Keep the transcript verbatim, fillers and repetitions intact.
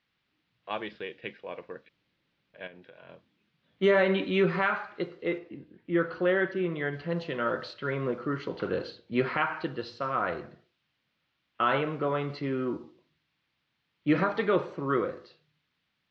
obviously it takes a lot of work. And uh, yeah, and you, you have it, it. Your clarity and your intention are extremely crucial to this. You have to decide. I am going to. You have to go through it.